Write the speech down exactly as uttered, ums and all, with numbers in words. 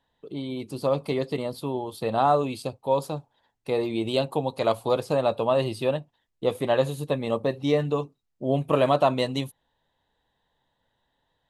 y tú sabes que ellos tenían su senado y esas cosas que dividían como que la fuerza de la toma de decisiones y al final eso se terminó perdiendo. Hubo un problema también de